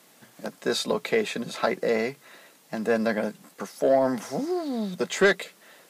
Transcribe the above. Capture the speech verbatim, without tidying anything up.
at this location is height A, and then they're going to perform whoo, the trick